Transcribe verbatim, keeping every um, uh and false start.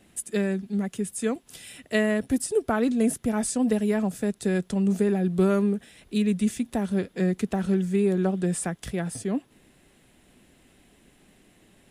euh, ma question. Euh, peux-tu nous parler de l'inspiration derrière, en fait, euh, ton nouvel album et les défis que tu as re- euh, que tu as relevés euh, lors de sa création?